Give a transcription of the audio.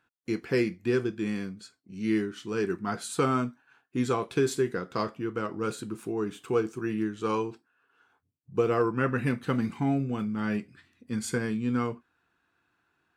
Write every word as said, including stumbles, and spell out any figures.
it paid dividends years later. My son, he's autistic. I talked to you about Rusty before. He's twenty-three years old. But I remember him coming home one night and saying, you know,